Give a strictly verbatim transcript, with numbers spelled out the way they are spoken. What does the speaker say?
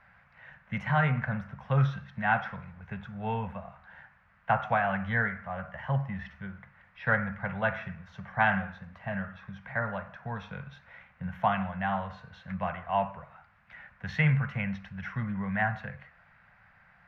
The Italian comes the closest, naturally, with its uova. That's why Alighieri thought it the healthiest food, sharing the predilection with sopranos and tenors whose pear-like torsos, in the final analysis, embody opera. The same pertains to the truly romantic.